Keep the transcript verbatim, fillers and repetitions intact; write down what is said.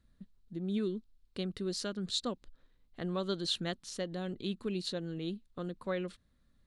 The mule came to a sudden stop, and Mother De Smet sat down equally suddenly on a coil of